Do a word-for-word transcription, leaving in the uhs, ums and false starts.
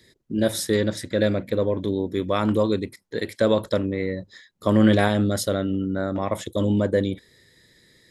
نفس نفس كلامك كده برضو، بيبقى عنده عقد اكت- كتاب اكتر من قانون العام مثلا، ما اعرفش قانون مدني.